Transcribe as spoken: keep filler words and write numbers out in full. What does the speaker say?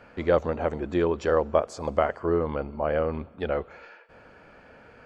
The government having to deal with Gerald Butts in the back room and my own, you know,